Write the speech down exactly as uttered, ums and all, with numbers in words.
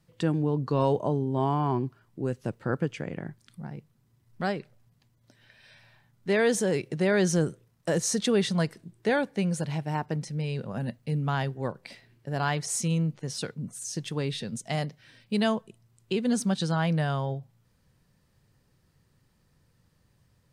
victim will go along with the perpetrator. Right, right. There is a there is a, a situation like there are things that have happened to me when, in my work that I've seen this certain situations, and you know, even as much as I know